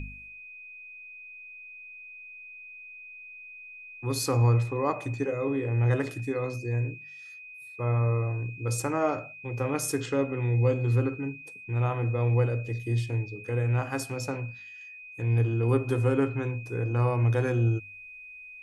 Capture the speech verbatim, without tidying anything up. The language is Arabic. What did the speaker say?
بص، هو الفروع كتيرة قوي، يعني مجالات كتيرة قصدي يعني. ف بس انا متمسك شويه بالموبايل ديفلوبمنت، ان انا اعمل بقى موبايل ابلكيشنز وكده، لان انا حاسس مثلا ان الويب ديفلوبمنت اللي هو مجال